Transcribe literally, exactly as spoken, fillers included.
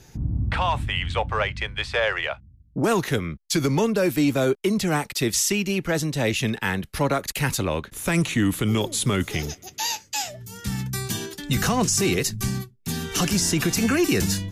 Car thieves operate in this area. Welcome to the Mondovivo interactive C D presentation and product catalogue. Thank you for not smoking. You can't see it. Huggy's secret ingredient.